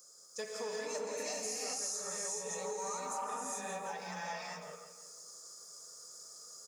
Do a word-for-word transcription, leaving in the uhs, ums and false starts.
The Korean dance